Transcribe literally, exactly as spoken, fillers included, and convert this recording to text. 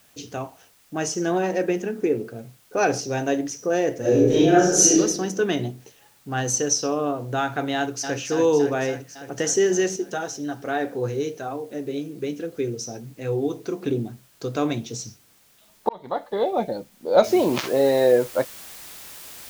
e tal. Mas se não, é, é bem tranquilo, cara. Claro, se vai andar de bicicleta, aí tem essas situações também, né? Mas se é só dar uma caminhada com os cachorros, vai até se exercitar, assim, na praia, correr e tal, é bem, bem tranquilo, sabe? É outro clima, totalmente, assim. Pô, que bacana, cara. Assim, é...